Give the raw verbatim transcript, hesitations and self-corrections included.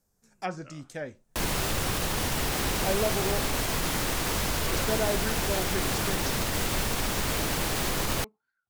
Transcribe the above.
as a D K. I leveled up. Instead I root ball fifty-six.